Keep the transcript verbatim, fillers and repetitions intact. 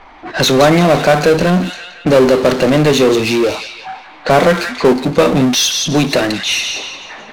Es guanya la càtedra del Departament de Geologia, càrrec que ocupa uns vuit anys.